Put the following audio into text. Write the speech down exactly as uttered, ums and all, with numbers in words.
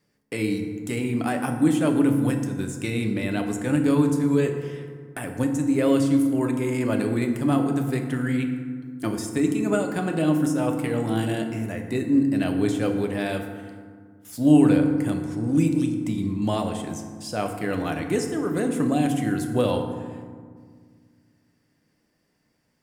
A game I I wish I would've went to this game, man, I was gonna go to it. I went to the LSU-Florida game, I know we didn't come out with a victory. I was thinking about coming down for South Carolina, and I didn't, and I wish I would have. Florida completely demolishes South Carolina. Gets their revenge from last year as well.